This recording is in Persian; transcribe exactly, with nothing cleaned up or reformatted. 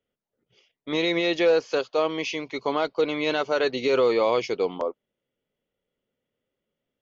میریم یه جا استخدام میشیم که کمک کنیم یه نفر دیگه رویاهاشو دنبال کنه.